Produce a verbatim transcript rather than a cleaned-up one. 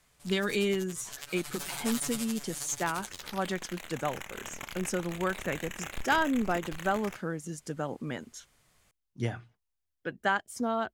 there is a propensity to staff projects with developers. And so the work that gets done by developers is development. Yeah. But that's not